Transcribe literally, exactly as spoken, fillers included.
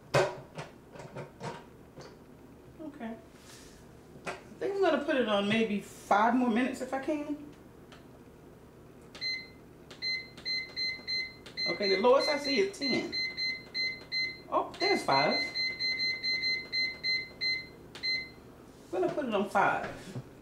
Okay. I think I'm going to put it on maybe five more minutes if I can. Okay, the lowest I see is ten. Oh, there's five. I'm going to put it on five.